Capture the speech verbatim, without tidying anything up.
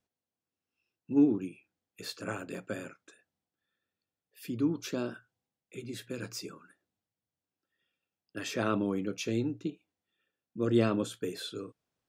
Muri e strade aperte, fiducia e disperazione. Nasciamo innocenti, moriamo spesso